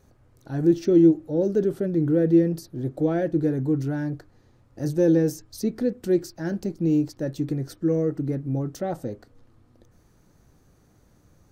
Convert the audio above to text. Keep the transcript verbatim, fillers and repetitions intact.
I will show you all the different ingredients required to get a good rank, as well as secret tricks and techniques that you can explore to get more traffic.